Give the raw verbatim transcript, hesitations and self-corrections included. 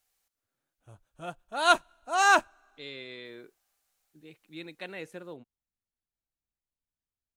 ¡Ah! ¡Ah! ¡Ah! ¡Ah! Eh, viene carne de cerdo.